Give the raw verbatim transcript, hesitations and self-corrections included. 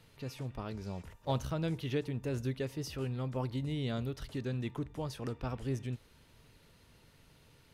par exemple. Entre un homme qui jette une tasse de café sur une Lamborghini et un autre qui donne des coups de poing sur le pare-brise d'une